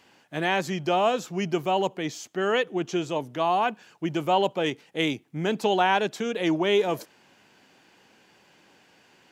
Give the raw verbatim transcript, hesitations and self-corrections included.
And as He does, we develop a spirit which is of God. We develop a, a mental attitude, a way of